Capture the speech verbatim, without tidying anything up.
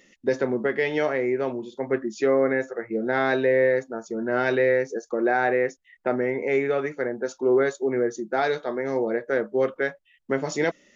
Desde muy pequeño he ido a muchas competiciones regionales, nacionales, escolares. También he ido a diferentes clubes universitarios también a jugar este deporte. Me fascina